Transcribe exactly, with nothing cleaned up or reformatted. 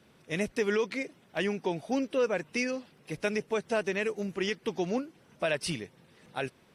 En este bloque hay un conjunto de partidos que están dispuestos a tener un proyecto común para Chile. Al